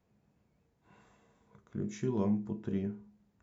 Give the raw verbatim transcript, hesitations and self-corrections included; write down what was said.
включи лампу три